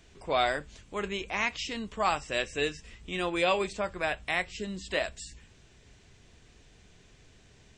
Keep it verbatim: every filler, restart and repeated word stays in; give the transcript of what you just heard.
require? What are the action processes? You know, we always talk about action steps.